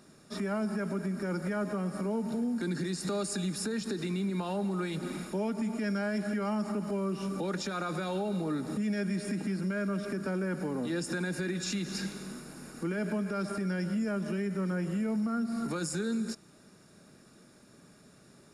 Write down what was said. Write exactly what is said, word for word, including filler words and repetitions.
Από την καρδιά του ανθρώπου, când Hristos lipsește din inima omului, ό,τι και να έχει ο άνθρωπος, orice ar avea omul, είναι δυστυχισμένος και ταλέπορος. Este nefericit. Βλέποντας την Αγία ζωή των Αγίων μας, văzând